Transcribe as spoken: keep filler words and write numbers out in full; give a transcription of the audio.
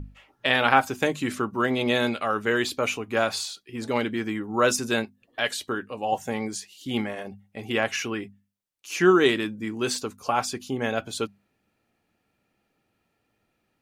And I have to thank you for bringing in our very special guest. He's going to be the resident expert of all things He-Man, and he actually curated the list of classic He-Man episodes